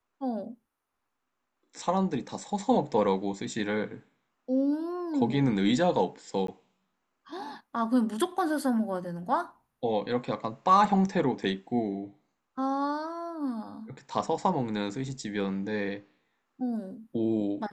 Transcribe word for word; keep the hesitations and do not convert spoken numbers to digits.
어. 사람들이 다 서서 먹더라고, 스시를. 오. 거기는 의자가 없어. 아, 그냥 무조건 서서 먹어야 되는 거야? 어, 이렇게 약간 바 형태로 돼 있고, 아. 이렇게 다 서서 먹는 스시집이었는데, 어. 오,